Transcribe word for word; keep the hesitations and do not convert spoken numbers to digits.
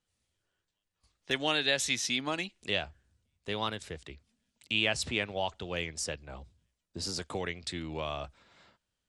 They wanted S E C money? Yeah. They wanted fifty. E S P N walked away and said no. This is according to uh,